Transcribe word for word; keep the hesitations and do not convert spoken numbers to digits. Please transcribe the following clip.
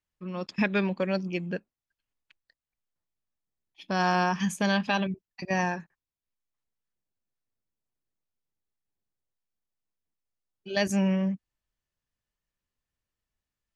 المكرونات، بحب المكرونات جدا. فحاسة ان انا فعلا محتاجة. لازم.